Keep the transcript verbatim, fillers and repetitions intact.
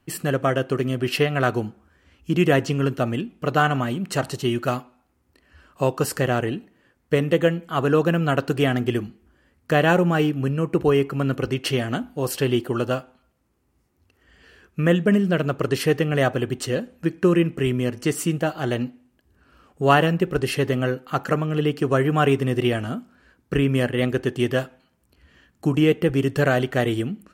Chinese നിലപാട് തുടങ്ങിയ വിഷയങ്ങളാകും ഇരു രാജ്യങ്ങളും തമ്മിൽ പ്രധാനമായും ചർച്ച ചെയ്യുക. ഓക്കസ് കരാറിൽ പെന്റഗൺ അവലോകനം നടത്തുകയാണെങ്കിലും കരാറുമായി മുന്നോട്ടു പോയേക്കുമെന്ന പ്രതീക്ഷയാണ് ഓസ്ട്രേലിയയ്ക്കുള്ളത്. മെൽബണിൽ നടന്ന പ്രതിഷേധങ്ങളെ അപലപിച്ച് വിക്ടോറിയൻ പ്രീമിയർ ജെസിന്ത അലൻ. വാരാന്ത്യ പ്രതിഷേധങ്ങൾ അക്രമങ്ങളിലേക്ക് വഴിമാറിയതിനെതിരെയാണ് പ്രീമിയർ രംഗത്തെത്തിയത്. കുടിയേറ്റ വിരുദ്ധ റാലിക്കാരെയും